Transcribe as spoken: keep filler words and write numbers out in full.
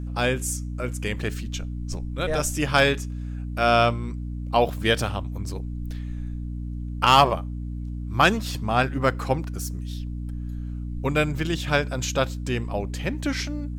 als, als Gameplay-Feature. So, ne? Ja. Dass die halt ähm, auch Werte haben und so. Aber manchmal überkommt es mich. Und dann will ich halt anstatt dem authentischen